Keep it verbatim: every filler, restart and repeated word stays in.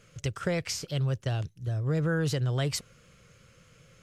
the creeks and with the, the rivers and the lakes.